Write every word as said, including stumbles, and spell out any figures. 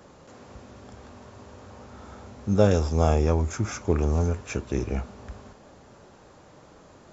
да я знаю я учусь в школе номер четыре